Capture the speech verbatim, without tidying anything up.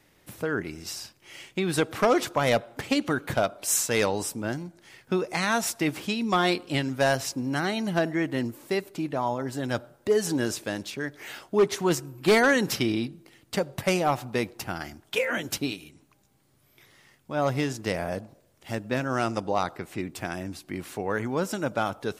thirties. He was approached by a paper cup salesman who asked if he might invest nine hundred fifty dollars in a business venture which was guaranteed to pay off big time. Guaranteed. Well, his dad had been around the block a few times before. He wasn't about to